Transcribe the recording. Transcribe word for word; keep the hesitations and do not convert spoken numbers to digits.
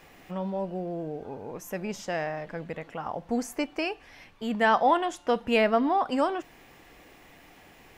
Ono mogu se više, kako bi rekla, opustiti i da ono što pjevamo i ono